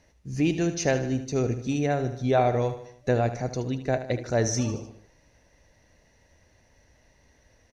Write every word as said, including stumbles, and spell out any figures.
Vidu ĉe Liturgia jaro de la Katolika Eklezio.